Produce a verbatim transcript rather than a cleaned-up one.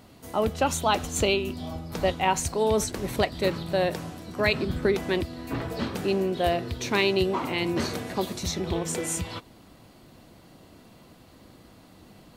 I would just like to see that our scores reflected the great improvement in the training and competition horses.